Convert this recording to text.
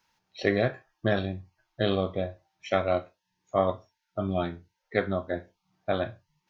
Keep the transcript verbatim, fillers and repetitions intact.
Lleuad, melyn, aelodau, siarad, ffordd, ymlaen, cefnogaeth, helen